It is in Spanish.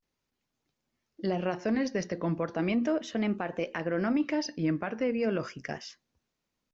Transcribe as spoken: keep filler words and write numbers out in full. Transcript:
Las razones de este comportamiento son en parte agronómicas y en parte biológicas.